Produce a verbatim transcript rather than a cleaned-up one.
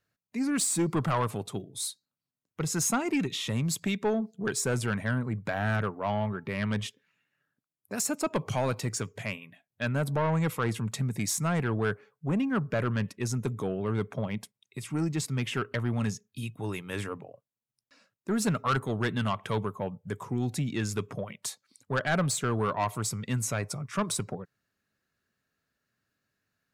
These are super powerful tools. But a society that shames people, where it says they're inherently bad or wrong or damaged, that sets up a politics of pain. And that's borrowing a phrase from Timothy Snyder, where winning or betterment isn't the goal or the point. It's really just to make sure everyone is equally miserable. There was an article written in October called "The Cruelty is the Point," where Adam Serwer offers some insights on Trump support.